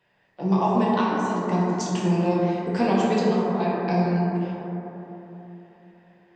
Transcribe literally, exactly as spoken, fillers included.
Ähm, auch mit Angst hat ganz viel zu tun, ne? Wir können auch später noch mal, ähm